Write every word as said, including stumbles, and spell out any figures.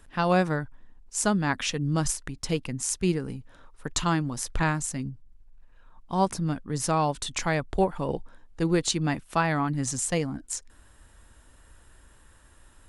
However, some action must be taken speedily, for time was passing. Altamont resolved to try a porthole through which he might fire on his assailants.